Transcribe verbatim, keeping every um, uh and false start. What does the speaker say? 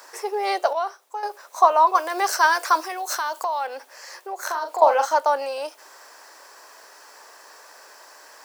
พี่เมย์แต่ว่าก็ขอร้องก่อนได้ไหมคะทำให้ลูกค้าก่อนลูกค้าโกรธแล้วค่ะตอนนี้